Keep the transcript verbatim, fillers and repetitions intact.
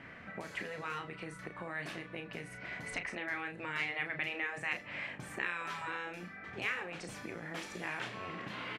worked really well because the chorus, I think, is sticks in everyone's mind and everybody knows it. So um, yeah, we just we rehearsed it out. You know.